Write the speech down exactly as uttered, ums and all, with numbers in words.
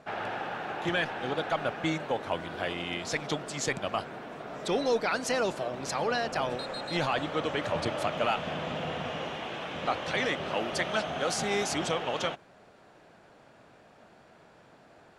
Kim， 你覺得今日邊個球員係星中之星咁啊？祖奧簡些路防守咧就呢下應該都俾球證罰㗎啦。嗱，睇嚟球證咧有些少想攞張。